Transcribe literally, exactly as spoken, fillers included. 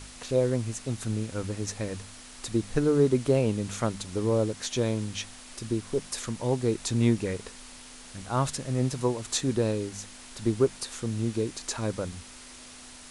clearing his infamy over his head, to be pilloried again in front of the Royal Exchange, to be whipped from Aldgate to Newgate, and after an interval of two days, to be whipped from Newgate to Tyburn.